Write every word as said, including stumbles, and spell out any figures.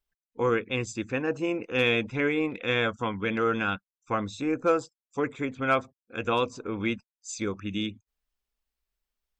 or ensifenadine, uh, Terine uh, from Verona Pharmaceuticals for treatment of adults with C O P D.